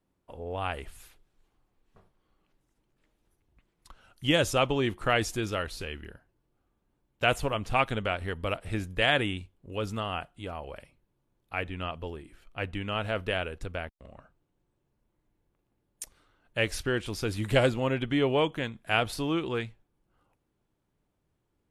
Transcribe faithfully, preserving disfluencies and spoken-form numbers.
life. Yes, I believe Christ is our Savior. That's what I'm talking about here. But his daddy was not Yahweh. I do not believe. I do not have data to back more. Ex Spiritual says, you guys wanted to be awoken. Absolutely.